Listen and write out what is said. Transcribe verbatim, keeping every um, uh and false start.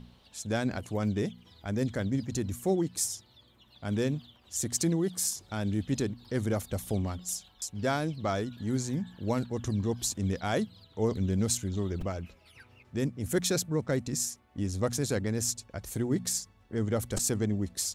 It's done at one day, and then can be repeated four weeks, and then sixteen weeks, and repeated every after four months. It's done by using one or two drops in the eye or in the nostrils of the bird. Then infectious bronchitis is vaccinated against at three weeks, every after seven weeks.